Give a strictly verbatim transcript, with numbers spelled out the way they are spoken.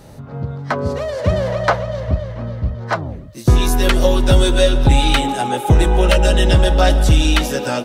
The cheese them out and we well clean. I'm a fully pulled down in my bad cheese.